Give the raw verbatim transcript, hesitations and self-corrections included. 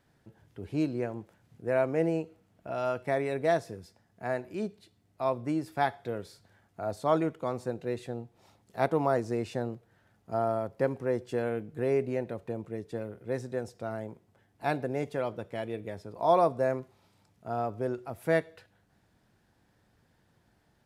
to helium, there are many uh, carrier gases, and each of these factors, uh, solute concentration, atomization, uh, temperature, gradient of temperature, residence time, and the nature of the carrier gases, all of them uh, will affect